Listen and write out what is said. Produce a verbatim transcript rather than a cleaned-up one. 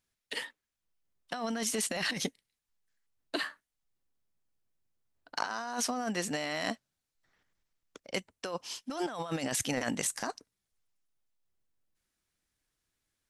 あ、同じですね。はい。ああ、そうなんですね。えっと、どんなお豆が好きなんですか？